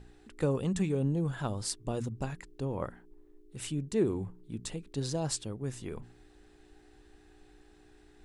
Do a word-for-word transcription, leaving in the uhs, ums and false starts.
Go into your new house by the back door. If you do, you take disaster with you.